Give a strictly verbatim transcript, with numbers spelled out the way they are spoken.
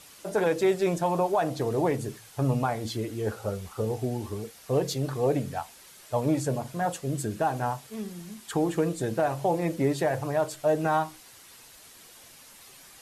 这个接近差不多万九的位置，他们卖一些也很合乎合合情合理的，懂意思吗？他们要存子弹啊，嗯，储存子弹，后面跌下来他们要撑啊。